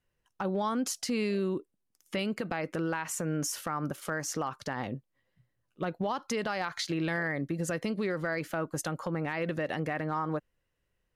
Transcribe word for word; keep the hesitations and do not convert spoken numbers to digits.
I want to think about the lessons from the first lockdown. Like, what did I actually learn? Because I think we were very focused on coming out of it and getting on with